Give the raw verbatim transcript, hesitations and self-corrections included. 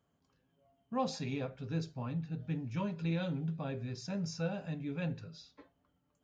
Rossi up to this point had been jointly owned by Vicenza and Juventus.